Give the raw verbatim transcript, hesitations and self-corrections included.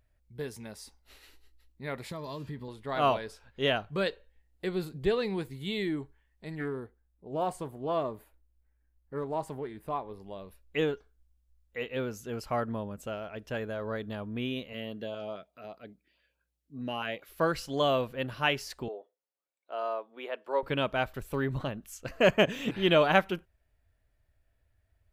business, you know, to shovel other people's driveways. Oh, yeah. But it was dealing with you and your loss of love, or loss of what you thought was love. It it, it was it was hard moments. Uh, I tell you that right now. Me and uh, uh, my first love in high school, uh, we had broken up after three months. You know, after